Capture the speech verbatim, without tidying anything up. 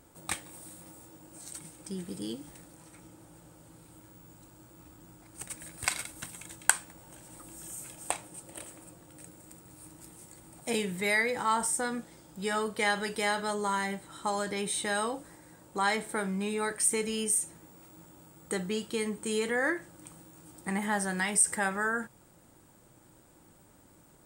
D V D, a very awesome Yo Gabba Gabba live holiday show, live from New York City's The Beacon Theater, and it has a nice cover.